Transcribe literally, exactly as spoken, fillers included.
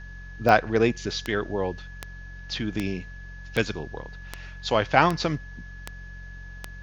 that relates the spirit world to the physical world. So I found some